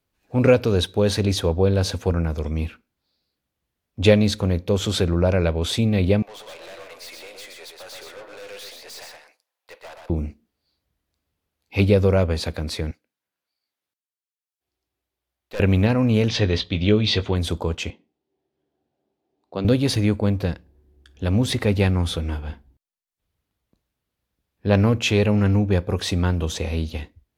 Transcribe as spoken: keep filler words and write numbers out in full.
Un rato después, él y su abuela se fueron a dormir. Janice conectó su celular a la bocina y ambos bailaron en silencio y despacio Love Letters in the Sand de Pat Boone. Ella adoraba esa canción. Terminaron y él se despidió y se fue en su coche. Cuando ella se dio cuenta, la música ya no sonaba. La noche era una nube aproximándose a ella.